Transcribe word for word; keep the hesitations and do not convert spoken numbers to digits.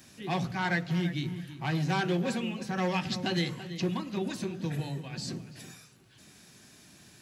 او ښکارا کیږي عايزانو وسم سره واخشته دي چې موږ وسم توبه وباسو